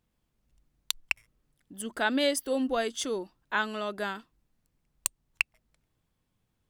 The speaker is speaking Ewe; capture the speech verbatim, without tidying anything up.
Du ka mee Stonebwoy tso? Aŋlɔ gã.